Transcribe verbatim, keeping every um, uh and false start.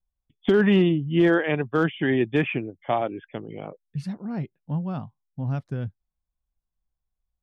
thirty-year anniversary edition of C O D is coming out. Is that right? Oh, wow. We'll have to